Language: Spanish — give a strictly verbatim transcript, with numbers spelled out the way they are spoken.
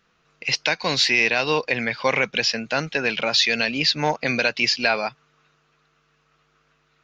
Está considerado el mejor representante del racionalismo en Bratislava.